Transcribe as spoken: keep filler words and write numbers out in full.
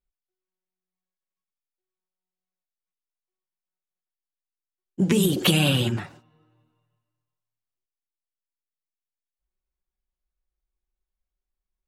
The game.